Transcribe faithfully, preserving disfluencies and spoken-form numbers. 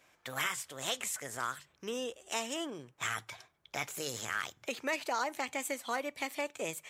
Du hast du Hex gesagt? Nee, erhängen. Ja, das sehe ich ein. Ich möchte einfach, dass es heute perfekt ist.